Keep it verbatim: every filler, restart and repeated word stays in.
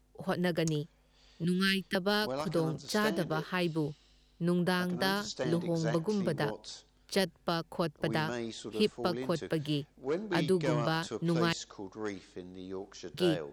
ꯍꯣꯠꯅꯒꯅꯤ꯫ ꯅꯨꯡꯉꯥꯏꯇꯕ ꯈꯨꯗꯣꯡꯆꯥꯗꯕ ꯍꯥꯏꯕꯨ ꯅꯨꯡꯗꯥꯡꯗ ꯂꯨꯍꯣꯡꯕꯒꯨꯝꯕꯗ ꯆꯠꯄ ꯈꯣꯠꯄꯗ ꯍꯤꯞꯄ ꯈꯣꯠꯄꯒꯤ ꯑꯗꯨꯒꯨꯝꯕ ꯅꯨꯡꯉꯥꯏꯒꯤ